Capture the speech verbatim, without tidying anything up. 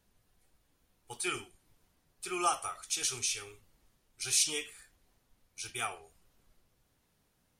Po tylu, tylu latach cieszę się, że śnieg, że biało.